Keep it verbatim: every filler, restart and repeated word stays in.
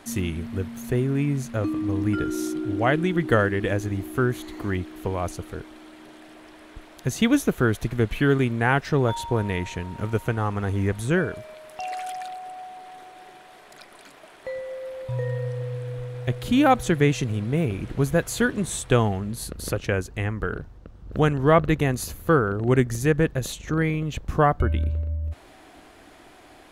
C. lived Thales of Miletus, widely regarded as the first Greek philosopher. As he was the first to give a purely natural explanation of the phenomena he observed. A key observation he made was that certain stones, such as amber, when rubbed against fur, would exhibit a strange property.